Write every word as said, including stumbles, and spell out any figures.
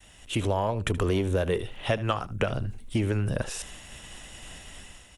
He longed to believe that it had not done even this.